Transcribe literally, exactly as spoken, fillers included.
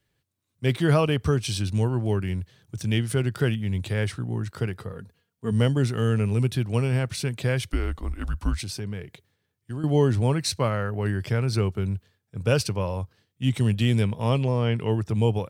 Make your holiday purchases more rewarding with the Navy Federal Credit Union Cash Rewards Credit Card, where members earn unlimited one point five percent cash back on every purchase they make. Your rewards won't expire while your account is open, and best of all, you can redeem them online or with the mobile